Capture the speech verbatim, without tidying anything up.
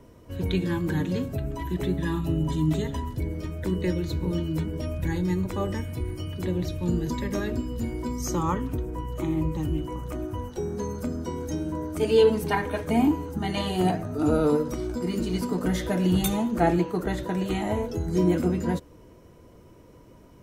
fifty gram garlic, fifty gram ginger, two tablespoon dry mango powder, two tablespoon mustard oil, salt and turmeric powder. चलिए अब start करते हैं। मैंने green chillies को crush कर लिए हैं, गार्लिक को क्रश कर लिया है, जिंजर को भी क्रश